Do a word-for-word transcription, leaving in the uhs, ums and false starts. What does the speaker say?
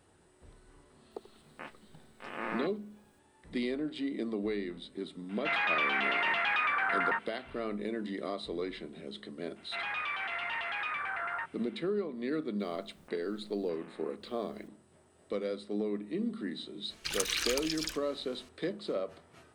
Note the energy in the waves is much higher now, and the background energy oscillation has commenced. The material near the notch bears the load for a time, but as the load increases, the failure process picks up